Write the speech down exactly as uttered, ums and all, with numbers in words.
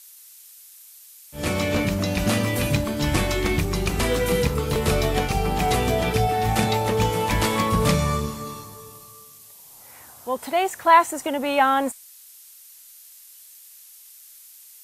Well, today's class is going to be on